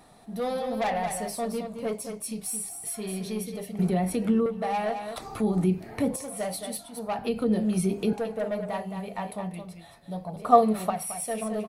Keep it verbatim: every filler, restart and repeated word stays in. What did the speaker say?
Donc voilà, ce sont des petits tips. J'ai essayé de faire une vidéo assez globale pour des petites astuces pour pouvoir économiser et te permettre d'arriver à ton but. Donc encore une fois, si ce genre de